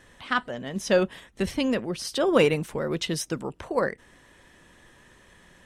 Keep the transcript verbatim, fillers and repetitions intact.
happen. And so the thing that we're still waiting for, which is the report.